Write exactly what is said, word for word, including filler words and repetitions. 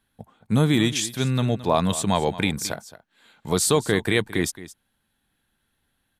но величественному плану самого принца. Высокая крепкость